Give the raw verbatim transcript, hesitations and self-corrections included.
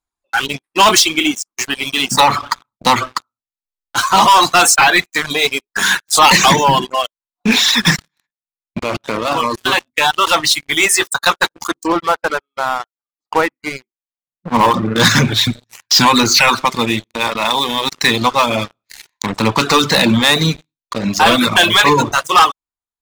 يعني لغه مش انجليزي، مش بالانجليزي. طرق طرق اه والله عرفت منين؟ صح هو والله. قلت لك لغه مش انجليزي، افتكرتك ممكن تقول مثلا كويت جيم. عشان هو اللي اشتغل الفتره دي. انا اول ما قلت لغه، انت لو كنت قلت الماني كان زمان. الماني كنت هتقول على